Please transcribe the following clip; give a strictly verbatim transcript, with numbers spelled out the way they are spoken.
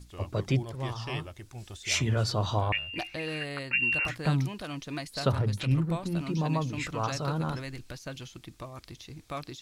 Apatitva Shirasaha da parte della giunta non c'è mai stata questa proposta, non c'è nessun progetto che prevede il passaggio sotto i portici. I portici